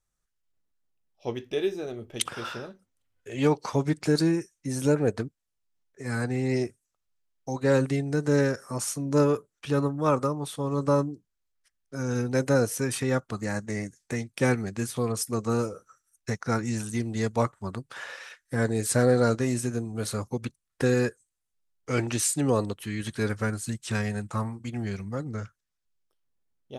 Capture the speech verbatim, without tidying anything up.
Hobbitleri izledin mi peki peşine? Yok, Hobbitleri izlemedim. Yani o geldiğinde de aslında planım vardı ama sonradan e, nedense şey yapmadı, yani denk gelmedi. Sonrasında da tekrar izleyeyim diye bakmadım. Yani sen herhalde izledin, mesela Hobbit'te öncesini mi anlatıyor Yüzükler Efendisi hikayenin, tam bilmiyorum ben de.